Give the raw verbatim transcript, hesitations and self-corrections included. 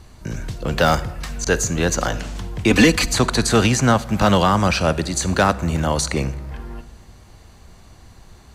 Und da setzen wir jetzt ein. Ihr Blick zuckte zur riesenhaften Panoramascheibe, die zum Garten hinausging.